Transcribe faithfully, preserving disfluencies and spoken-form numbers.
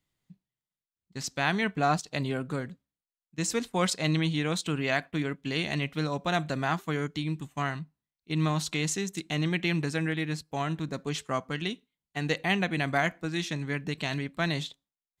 Just spam your blast and you're good. This will force enemy heroes to react to your play and it will open up the map for your team to farm. In most cases, the enemy team doesn't really respond to the push properly and they end up in a bad position where they can be punished.